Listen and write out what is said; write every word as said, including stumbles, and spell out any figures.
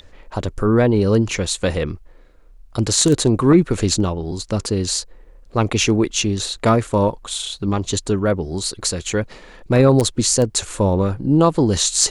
had a perennial interest for him, and a certain group of his novels, that is, Lancashire Witches, Guy Fawkes, The Manchester Rebels, et cetera, may almost be said to form a novelist's